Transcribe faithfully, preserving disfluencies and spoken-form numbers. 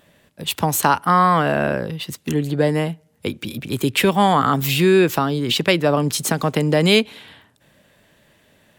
Je pense à un, euh, je sais plus, le Libanais. Il, il était écœurant, un vieux, enfin, je sais pas, il devait avoir une petite cinquantaine d'années.